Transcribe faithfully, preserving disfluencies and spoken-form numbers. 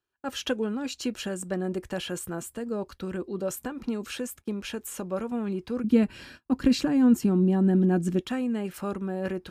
a w szczególności przez Benedykta szesnastego, który udostępnił wszystkim przedsoborową liturgię, określając ją mianem nadzwyczajnej formy rytualnej